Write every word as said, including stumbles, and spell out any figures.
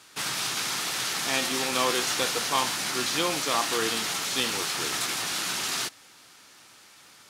and you will notice that the pump resumes operating seamlessly.